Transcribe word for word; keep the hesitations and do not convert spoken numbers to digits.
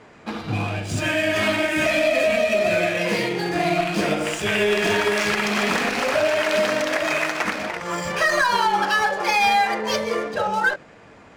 I'm singing in the rain, just singing in the rain. Hello out there, this is Dora.